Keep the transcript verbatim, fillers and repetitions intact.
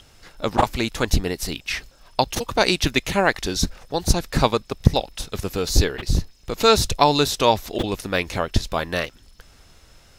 of roughly twenty minutes each. I'll talk about each of the characters once I've covered the plot of the first series. But first I'll list off all of the main characters by name.